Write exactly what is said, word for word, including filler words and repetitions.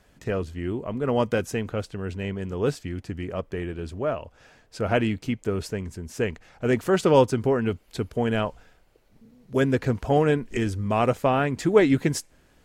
details view, I'm going to want that same customer's name in the list view to be updated as well. So how do you keep those things in sync? I think, first of all, it's important to, to point out when the component is modifying, two-way, you can